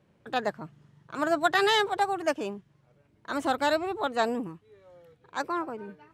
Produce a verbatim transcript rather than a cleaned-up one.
पटा देख आमर तो पटा नहीं पटा कौट देखेम आम सरकार भी जानू आ कौन कह